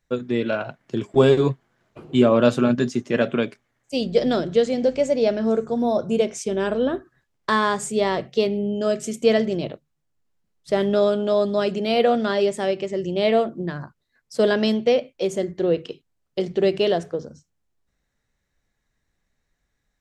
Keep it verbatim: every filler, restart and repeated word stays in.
de la, del juego y ahora solamente existiera Trek. Sí, yo no, yo siento que sería mejor como direccionarla hacia que no existiera el dinero. O sea, no, no, no hay dinero, nadie sabe qué es el dinero, nada. Solamente es el trueque, el trueque de las cosas.